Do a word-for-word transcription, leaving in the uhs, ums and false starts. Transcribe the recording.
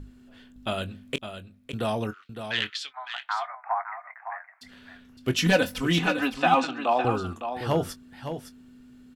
an eight dollar dollar but you had a three hundred thousand dollar health health